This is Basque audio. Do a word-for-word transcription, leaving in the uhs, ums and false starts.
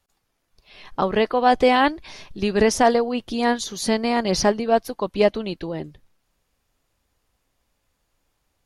Aurreko batean, Librezale Wikian zuzenean esaldi batzuk kopiatu nituen.